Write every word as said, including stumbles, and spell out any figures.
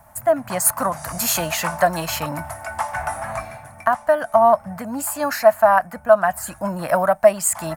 W wstępie skrót dzisiejszych doniesień. Apel o dymisję szefa dyplomacji Unii Europejskiej.